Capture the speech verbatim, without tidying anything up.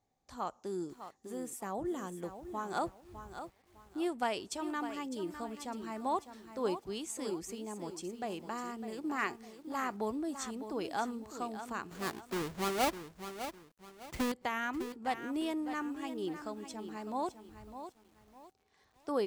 thọ tử, dư sáu là lục hoang ốc. Như vậy trong năm hai nghìn không trăm hai mươi mốt, tuổi Quý Sửu sinh năm một nghìn chín trăm bảy mươi ba nữ mạng là bốn mươi chín tuổi âm, không phạm hạn tuổi hoang ốc. Thứ tám, vận niên năm hai nghìn không trăm hai mươi mốt. Tuổi